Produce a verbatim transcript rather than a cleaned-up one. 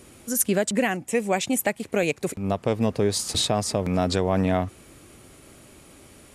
uzyskiwać granty właśnie z takich projektów. Na pewno to jest szansa na działania